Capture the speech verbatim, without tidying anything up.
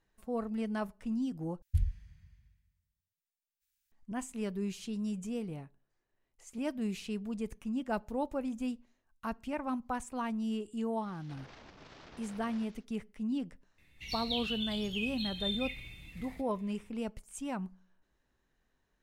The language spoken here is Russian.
оформлена в книгу на следующей неделе. Следующей будет книга проповедей о первом послании Иоанна. Издание таких книг в положенное время дает духовный хлеб тем,